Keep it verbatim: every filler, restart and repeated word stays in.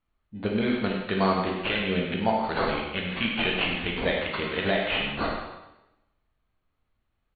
The movement demanded genuine democracy in future chief executive elections.